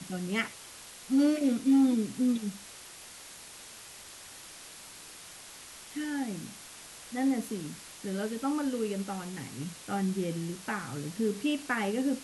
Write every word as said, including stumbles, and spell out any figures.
ตัวเนี้ยอืมอืมอืมใช่นั่นน่ะสิหรือเราจะต้องมาลุยกันตอนไหนตอนเย็นหรือเปล่าหรือคือพี่ไปก็คือ